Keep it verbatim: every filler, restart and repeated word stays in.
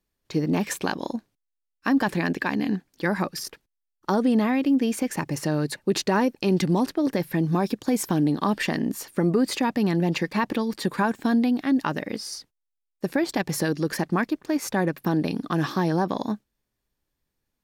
to the next level. I'm Katri Antikainen, your host. I'll be narrating these six episodes, which dive into multiple different marketplace funding options, from bootstrapping and venture capital to crowdfunding and others. The first episode looks at marketplace startup funding on a high level.